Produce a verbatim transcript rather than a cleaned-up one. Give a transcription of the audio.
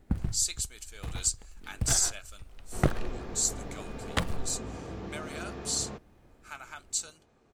six midfielders and seven forwards. The goalkeepers: Mary Earps, Hannah Hampton,